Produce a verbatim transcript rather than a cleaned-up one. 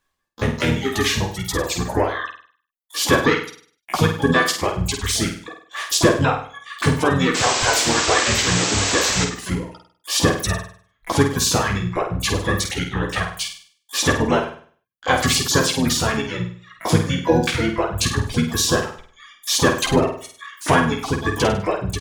and any additional details required. Step eight. Click the Next button to proceed. Step nine. Confirm the account password by entering it in the designated field. Step ten. Click the Sign In button to authenticate your account. Step eleven. After successfully signing in, click the OK button to complete the setup. Step twelve. Finally, click the Done button to